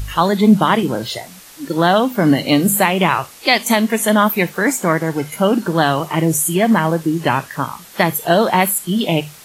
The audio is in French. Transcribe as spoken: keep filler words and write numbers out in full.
Collagen Body Lotion. Glow from the inside out. Get ten percent off your first order with code GLOW at osea malibu dot com. That's O S E A